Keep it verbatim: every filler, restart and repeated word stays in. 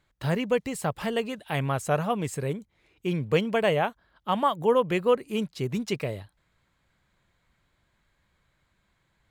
ᱛᱷᱟᱹᱨᱤᱵᱟᱹᱴᱤ ᱥᱟᱯᱷᱟᱭ ᱞᱟᱹᱜᱤᱫ ᱟᱭᱢᱟ ᱥᱟᱨᱦᱟᱣ ᱢᱤᱥᱨᱟᱧ ᱾ ᱤᱧ ᱵᱟᱹᱧ ᱵᱟᱰᱟᱭᱟ ᱟᱢᱟᱜ ᱜᱚᱲᱚ ᱵᱮᱜᱚᱨ ᱤᱧ ᱪᱮᱫ ᱤᱧ ᱪᱮᱠᱟᱭᱟ ᱾